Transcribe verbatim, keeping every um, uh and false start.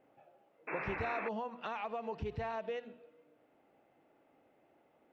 وكتابهم أعظم كتاب